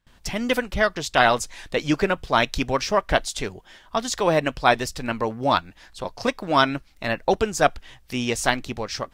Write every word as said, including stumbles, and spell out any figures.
ten different character styles that you can apply keyboard shortcuts to. I'll just go ahead and apply this to number one. So I'll click one, and it opens up the assigned keyboard shortcut.